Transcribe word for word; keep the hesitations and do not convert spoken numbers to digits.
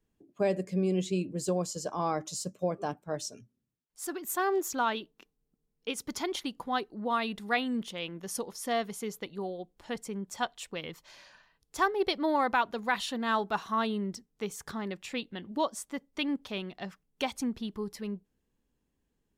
where the community resources are to support that person. So it sounds like it's potentially quite wide-ranging, the sort of services that you're put in touch with. Tell me a bit more about the rationale behind this kind of treatment. What's the thinking of getting people to engage?